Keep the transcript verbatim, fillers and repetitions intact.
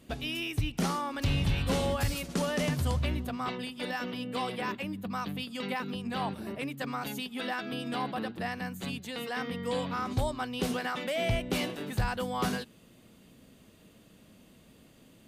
But easy come and easy go, and it wouldn't. So anytime I bleed, you let me go. Yeah, anytime I feel, you got me, no. Anytime I see, you let me know. But the plan and see, just let me go. I'm on my knees when I'm begging, cause I don't wanna